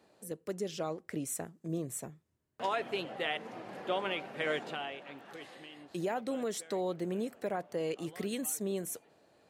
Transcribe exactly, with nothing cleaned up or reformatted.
поддержал Криса Минса. Я думаю, что Доминик Перротте и Крис Минс